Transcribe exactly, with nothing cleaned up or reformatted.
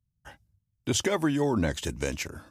Discover your next adventure